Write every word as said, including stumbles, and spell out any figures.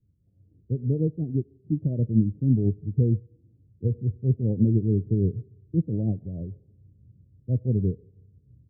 But, but let's not get too caught up in these symbols, because let's just, first of all, make it really clear. It's a light, guys. That's what it is.